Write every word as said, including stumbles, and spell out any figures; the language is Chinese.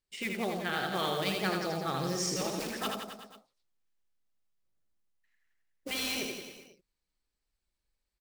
去碰它的话，我印象中好像是十万块。你